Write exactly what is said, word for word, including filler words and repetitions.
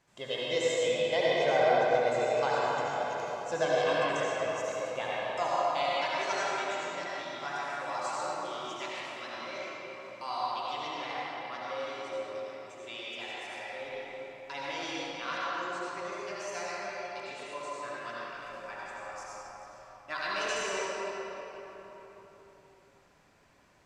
giving this a negative charge and this a positive charge. So then the atoms are stick together. Oh, and I really like to mention that the project philosophy is next Monday. Um, and given that Monday is two days after Saturday, I may not post a video next Saturday and just post it on Monday for project philosophy. Now, I may still